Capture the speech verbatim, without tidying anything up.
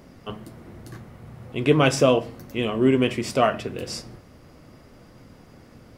and give myself, you know, a rudimentary start to this.